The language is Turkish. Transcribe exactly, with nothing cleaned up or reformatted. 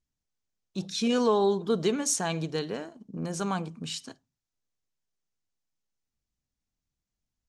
İki yıl oldu değil mi sen gideli? Ne zaman gitmiştin?